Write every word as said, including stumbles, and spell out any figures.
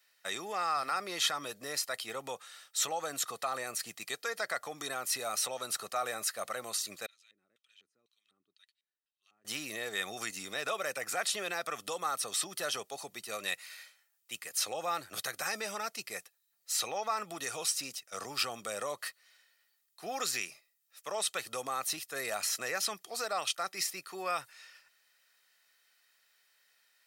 A namiešame dnes taký, Robo, slovensko-taliansky tiket. To je taká kombinácia slovensko-talianská, premostím teraz aj na repre, že celkom nám to tak ladí, neviem, uvidíme. Dobre, tak začneme najprv domácou súťažou, pochopiteľne tiket Slovan. No tak dajme ho na tiket. Slovan bude hostiť Ružomberok Rock. Kurzy v prospech domácich, to je jasné. Ja som pozeral štatistiku a